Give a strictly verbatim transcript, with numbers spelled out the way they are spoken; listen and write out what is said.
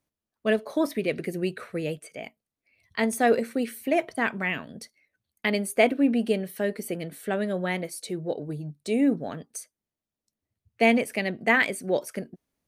Well, of course we did, because we created it. And so if we flip that round and instead we begin focusing and flowing awareness to what we do want, then it's going to, that is what's going to,